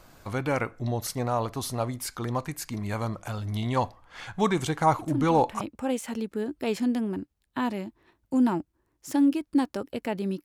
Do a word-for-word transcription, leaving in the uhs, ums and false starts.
Weather umocněná letos navíc klimatickým jevem El Niño. Vody v řekách ubylo. फरायसालिबो गायसनदोंमोन आरो उनाव संगीत नाटक एकाडेमिक